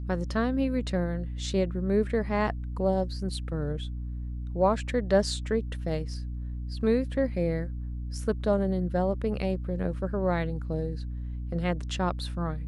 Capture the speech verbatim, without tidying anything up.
By the time he returned, she had removed her hat, gloves, and spurs, washed her dust-streaked face, smoothed her hair, slipped on an enveloping apron over her riding clothes, and had the chops frying.